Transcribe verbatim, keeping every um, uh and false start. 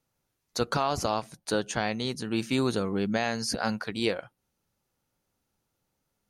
The cause of the Chinese refusal remains unclear.